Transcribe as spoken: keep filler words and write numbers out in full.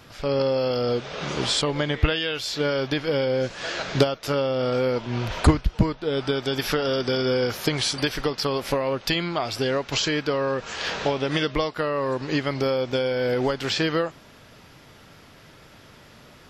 Uh, so many players uh, dif uh, that uh, could put uh, the, the, dif uh, the, the things difficult to, for our team, as their opposite or, or the middle blocker or even the, the wide receiver.